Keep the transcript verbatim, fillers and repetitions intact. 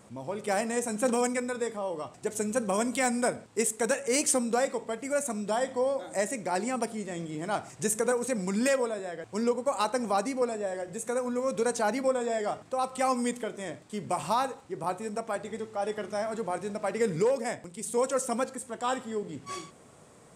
माहौल क्या है, नए संसद भवन के अंदर देखा होगा, जब संसद भवन के अंदर इस कदर एक समुदाय को, पर्टिकुलर समुदाय को ऐसे गालियां बकी जाएंगी है ना, जिस कदर उसे मुल्ले बोला जाएगा, उन लोगों को आतंकवादी बोला जाएगा, जिस कदर उन लोगों को दुराचारी बोला जाएगा, तो आप क्या उम्मीद करते हैं कि बाहर ये भारतीय जनता पार्टी के जो कार्यकर्ता हैं और जो भारतीय जनता पार्टी के लोग हैं, उनकी सोच और समझ किस प्रकार की होगी।